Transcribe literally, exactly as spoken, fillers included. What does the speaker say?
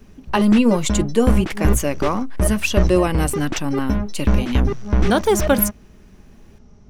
Ale miłość do Witkacego zawsze była naznaczona cierpieniem. No to jest bardzo